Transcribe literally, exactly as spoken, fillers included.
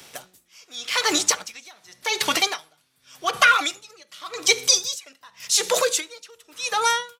的，你看看你长这个样子，呆头呆脑的，我大名鼎鼎唐人街第一钱太是不会随便求徒弟的啦。